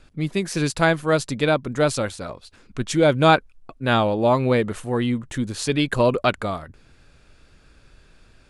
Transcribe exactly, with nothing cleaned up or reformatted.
Methinks it is time for us to get up and dress ourselves, but you have not now a long way before you to the city called Utgard.